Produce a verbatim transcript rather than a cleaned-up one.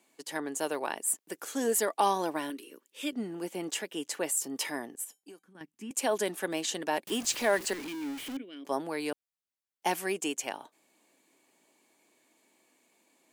determines otherwise. The clues are all around you, hidden within tricky twists and turns. You'll collect detailed information about each character in your photo album where you'll every detail.